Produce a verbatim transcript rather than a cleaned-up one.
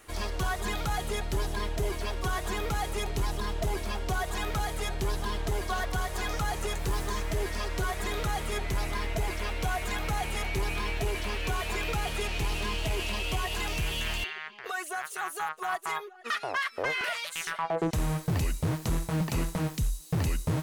Мы за все заплатим.